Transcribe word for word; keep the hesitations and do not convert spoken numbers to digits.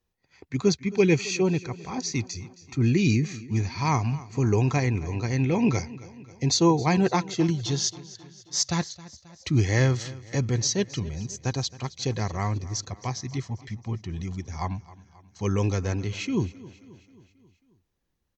because people have shown a capacity to live with harm for longer and longer and longer. And so why not actually just start to have urban settlements that are structured around this capacity for people to live with harm for longer than they should?